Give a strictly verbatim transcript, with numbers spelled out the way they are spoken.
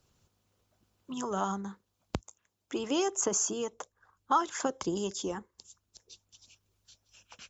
милана привет сосед альфа третья